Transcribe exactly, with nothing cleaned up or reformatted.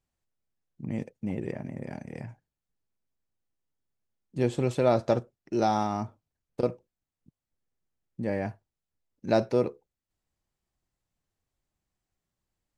Ni, ni idea, ni idea, ni idea. Yo solo sé la tar- la tor- ya, ya. La tor